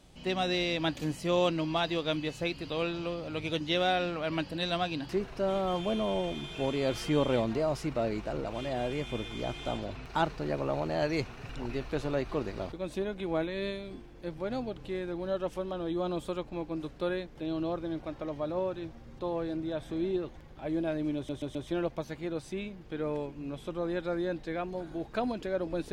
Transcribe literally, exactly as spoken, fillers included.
Tema de mantención, neumático, cambio de aceite, todo lo, lo que conlleva al, al mantener la máquina. Sí, está bueno, podría haber sido redondeado así para evitar la moneda de diez, porque ya estamos hartos ya con la moneda de diez. diez pesos la discordia, claro. Yo considero que igual es, es bueno porque de alguna u otra forma nos ayuda a nosotros como conductores a tener un orden en cuanto a los valores, todo hoy en día ha subido. Hay una disminución de los pasajeros, sí, pero nosotros día tras día entregamos, buscamos entregar un buen servicio.